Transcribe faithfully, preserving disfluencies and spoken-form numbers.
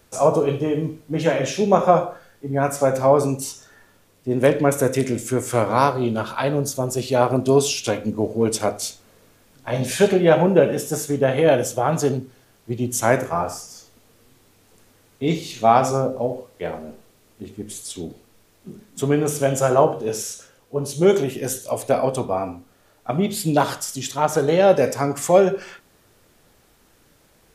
Das Auto, in dem Michael Schumacher im Jahr zweitausend den Weltmeistertitel für Ferrari nach einundzwanzig Jahren Durststrecken geholt hat. Ein Vierteljahrhundert ist es wieder her. Das ist Wahnsinn, wie die Zeit rast. Ich rase auch gerne, ich gebe es zu. Zumindest wenn es erlaubt ist und es möglich ist auf der Autobahn. Am liebsten nachts, die Straße leer, der Tank voll.